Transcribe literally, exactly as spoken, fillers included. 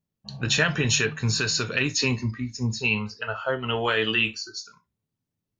The championship consists of eighteen competing teams in a home and away league system.